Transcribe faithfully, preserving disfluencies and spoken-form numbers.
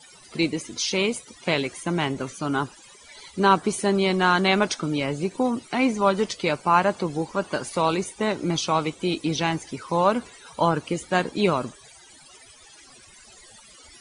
trideset šest Felixa Mendelssohna. Napisan je na nemačkom jeziku, a izvođački aparat obuhvata soliste, mešoviti i ženski hor, orkestar i orgu.